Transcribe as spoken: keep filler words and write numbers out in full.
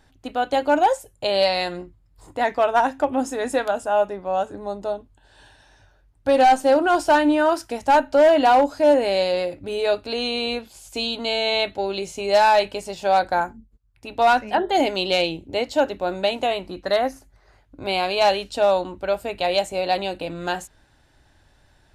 Tipo, ¿te acordás? Eh, ¿Te acordás como si hubiese pasado, tipo, hace un montón? Pero hace unos años que está todo el auge de videoclips, cine, publicidad y qué sé yo acá. Tipo, sí. Antes de Milei. De hecho, tipo, en veinte veintitrés me había dicho un profe que había sido el año que más